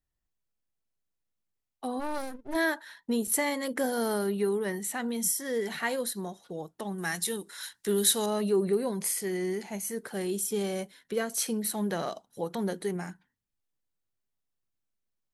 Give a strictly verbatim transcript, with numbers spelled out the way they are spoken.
哦，那你在那个游轮上面是还有什么活动吗？就比如说有游泳池，还是可以一些比较轻松的活动的，对吗？